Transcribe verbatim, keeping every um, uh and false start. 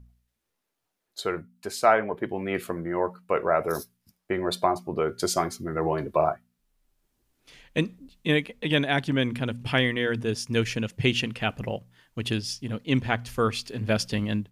sort of deciding what people need from New York, but rather being responsible to, to selling something they're willing to buy. And you know, again, Acumen kind of pioneered this notion of patient capital, which is, you know, impact first investing. And